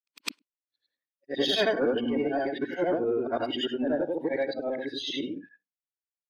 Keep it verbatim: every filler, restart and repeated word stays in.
It is said that in the United Travel, and he should never forget about his sheep.